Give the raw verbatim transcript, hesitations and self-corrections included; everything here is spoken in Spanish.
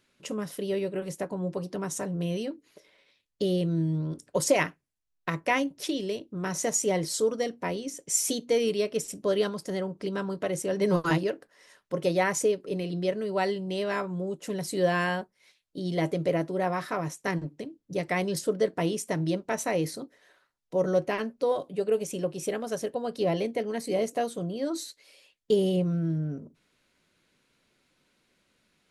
mucho más frío, yo creo que está como un poquito más al medio. Em, o sea, acá en Chile, más hacia el sur del país, sí te diría que sí podríamos tener un clima muy parecido al de Nueva York, porque allá hace, en el invierno igual neva mucho en la ciudad y la temperatura baja bastante. Y acá en el sur del país también pasa eso. Por lo tanto, yo creo que si lo quisiéramos hacer como equivalente a alguna ciudad de Estados Unidos, em,